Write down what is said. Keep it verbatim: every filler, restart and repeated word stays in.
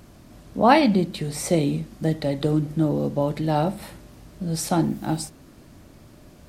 "Why did you say that I don't know about love?" the sun asked.